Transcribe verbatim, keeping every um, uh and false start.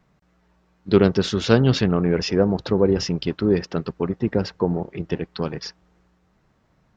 Durante sus años en la universidad mostró varias inquietudes tanto políticas como intelectuales.